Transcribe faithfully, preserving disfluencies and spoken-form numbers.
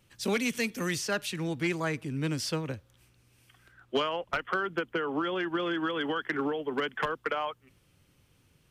So what do you think the reception will be like in Minnesota? Well, I've heard that they're really, really, really working to roll the red carpet out.